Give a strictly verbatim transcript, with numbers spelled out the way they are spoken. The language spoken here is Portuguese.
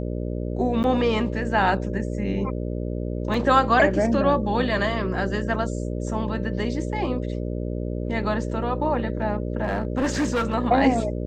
o momento exato desse. Ou então agora É que estourou a verdade. bolha, né? Às vezes elas são doidas desde sempre. E agora estourou a bolha para para as pessoas normais. É,